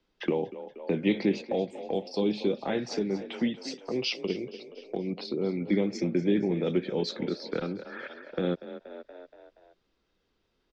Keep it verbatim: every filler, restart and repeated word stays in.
Flow, der wirklich auf, auf solche einzelnen Tweets anspringt und ähm, die ganzen Bewegungen dadurch ausgelöst werden. Äh,